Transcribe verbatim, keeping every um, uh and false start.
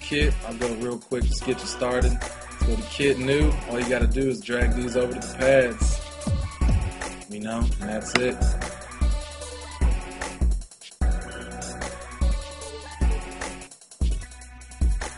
kit. I'll go real quick, just get you started. So the kit new, all you gotta do is drag these over to the pads. You know, and that's it.